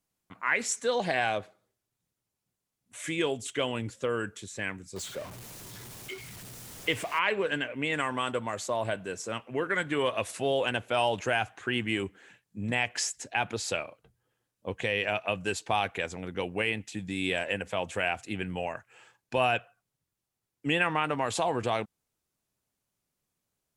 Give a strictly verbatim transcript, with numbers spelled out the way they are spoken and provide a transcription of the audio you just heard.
I still have Fields going third to San Francisco. If I would, and me and Armando Marcel had this, uh, we're going to do a, a full N F L draft preview next episode, okay, uh, of this podcast. I'm going to go way into the uh, N F L draft even more. But me and Armando Marcel were talking